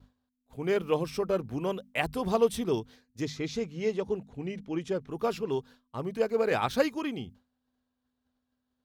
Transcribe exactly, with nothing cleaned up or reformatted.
খুনের রহস্যটার বুনন এত ভালো ছিল যে শেষে গিয়ে যখন খুনির পরিচয় প্রকাশ হল, আমি তো একেবারে আশাই করিনি!